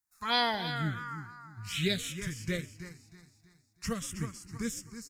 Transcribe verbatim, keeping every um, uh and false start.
Are you just today? Trust me, this